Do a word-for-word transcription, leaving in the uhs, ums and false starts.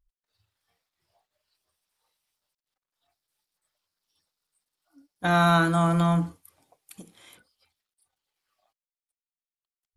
Ah, no, no.